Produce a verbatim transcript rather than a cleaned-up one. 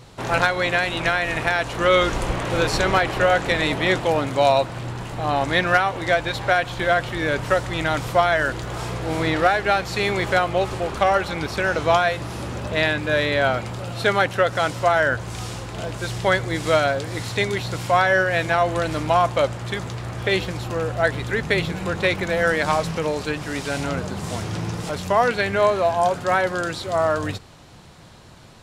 On Highway ninety-nine and Hatch Road with a semi-truck and a vehicle involved. Um, en route, we got dispatched to actually the truck being on fire. When we arrived on scene, we found multiple cars in the center divide and a uh, semi-truck on fire. At this point, we've uh, extinguished the fire, and now we're in the mop-up. Two patients were, actually three patients were taken to area hospitals, injuries unknown at this point. As far as I know, the, all drivers are